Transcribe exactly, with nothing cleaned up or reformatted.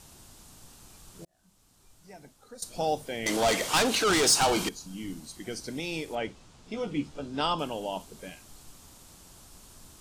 Yeah, the Chris Paul thing, like, I'm curious how he gets used, because to me, like, he would be phenomenal off the bench.